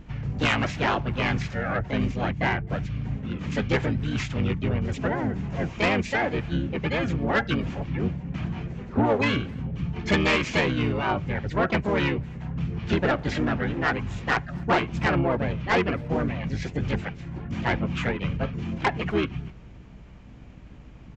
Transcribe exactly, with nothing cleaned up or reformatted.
gamma scalp against or, or things like that. But it's a different beast when you're doing this. But uh, as Dan said, if, he, if it is working for you, who are we to naysay you out there? If it's working for you, keep it up. Just remember, not, it's not quite, it's kind of more of a, not even a poor man's, it's just a different type of trading. But technically,